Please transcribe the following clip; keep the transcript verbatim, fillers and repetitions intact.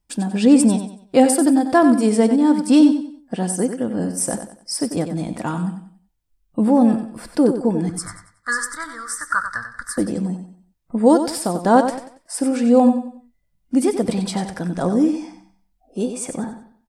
в жизни, и особенно там, где изо дня в день разыгрываются судебные драмы. Вон в той комнате застрелился как-то подсудимый. Вот солдат с ружьем. Где-то бренчат кандалы. Весело.